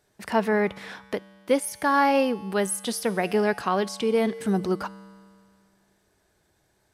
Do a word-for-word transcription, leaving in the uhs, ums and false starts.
I've covered, but this guy was just a regular college student from a blue collar